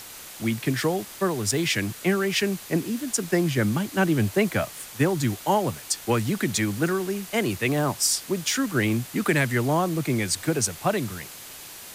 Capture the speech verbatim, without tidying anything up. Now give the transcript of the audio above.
Weed control, fertilization, aeration, and even some things you might not even think of. They'll do all of it, while you could do literally anything else. With TruGreen, you can have your lawn looking as good as a putting green.